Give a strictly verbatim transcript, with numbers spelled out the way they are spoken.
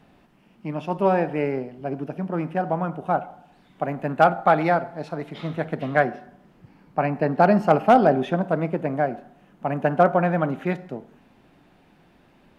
Y nosotros desde la Diputación Provincial vamos a empujar para intentar paliar esas deficiencias que tengáis, para intentar ensalzar las ilusiones también que tengáis, para intentar poner de manifiesto